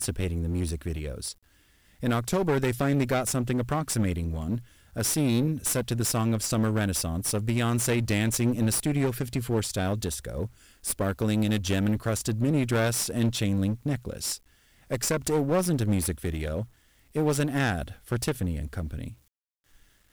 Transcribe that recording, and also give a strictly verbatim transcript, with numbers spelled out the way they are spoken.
anticipating the music videos. In October, they finally got something approximating one, a scene set to the Song of Summer Renaissance of Beyoncé dancing in a Studio fifty-four-style disco, sparkling in a gem-encrusted mini dress and chain-link necklace. Except it wasn't a music video, it was an ad for Tiffany and Company.